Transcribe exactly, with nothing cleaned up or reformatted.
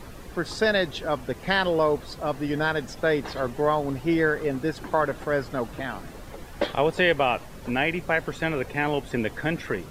percentage of the cantaloupes of the United States are grown here in this part of Fresno County? I would say about ninety-five percent of the cantaloupes in the country